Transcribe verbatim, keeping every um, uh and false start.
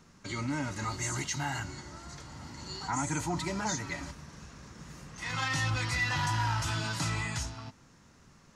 Your nerve, then I'll be a rich man. And I could afford to get married again.